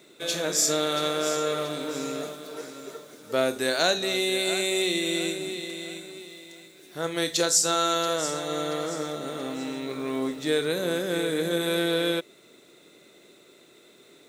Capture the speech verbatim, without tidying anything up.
کسم بعد علی همه کسم رو گرفت.